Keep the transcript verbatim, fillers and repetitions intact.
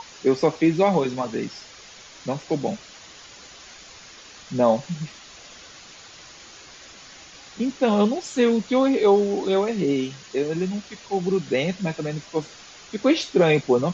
Eu só fiz o arroz uma vez. Não ficou bom. Não. Então, eu não sei o que eu, eu, eu errei. Eu- ele não ficou grudento, mas também não ficou. Ficou estranho, pô. Não